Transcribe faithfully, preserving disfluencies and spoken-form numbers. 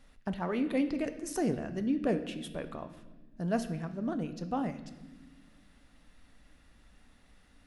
And how are you going to get the sailor, the new boat you spoke of, unless we have the money to buy it?